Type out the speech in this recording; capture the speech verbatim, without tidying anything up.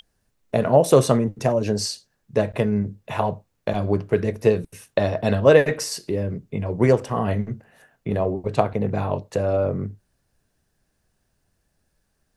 and also some intelligence that can help uh, with predictive uh, analytics, um, you know, real time. You know, we're talking about um,